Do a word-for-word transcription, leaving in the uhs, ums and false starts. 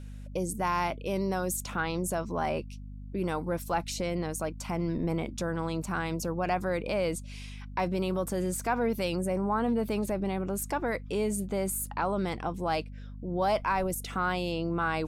is that in those times of like, you know, reflection, those like ten minute journaling times or whatever it is, I've been able to discover things. And one of the things I've been able to discover is this element of like what I was tying my